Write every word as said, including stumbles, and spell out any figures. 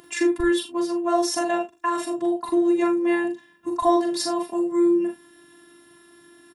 troopers was a well-set-up, affable, cool young man who called himself Orun.